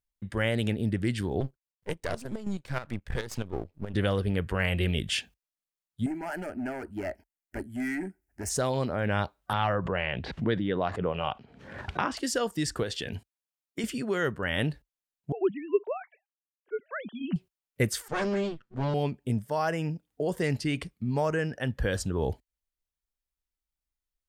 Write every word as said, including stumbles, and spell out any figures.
branding an individual, it doesn't mean you can't be personable when developing a brand image. You might not know it yet, but you, the salon owner, are a brand, whether you like it or not. Ask yourself this question. If you were a brand, what would you look like? Good Frankie. It's friendly, warm, inviting, authentic, modern, and personable.